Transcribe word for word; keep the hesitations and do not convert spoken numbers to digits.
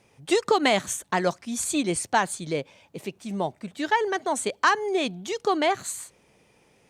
du commerce, alors qu'ici, l'espace, il est effectivement culturel. Maintenant, c'est amener du commerce